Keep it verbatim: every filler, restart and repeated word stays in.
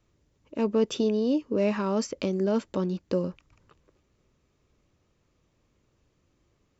Albertini Warehouse and Love Bonito